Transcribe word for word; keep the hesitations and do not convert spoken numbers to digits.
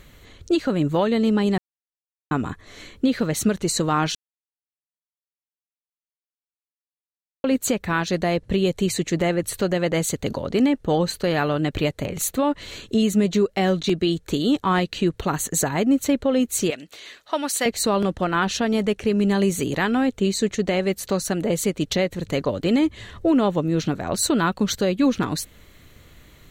njihovim voljenima i nama. Njihove smrti su važne. Policija kaže da je prije tisuću devetsto devedesete. godine postojalo neprijateljstvo između L G B T I Q plus zajednice i policije. Homoseksualno ponašanje dekriminalizirano je tisuću devetsto osamdeset četvrte. godine u Novom Južnom Velsu nakon što je Južna Australija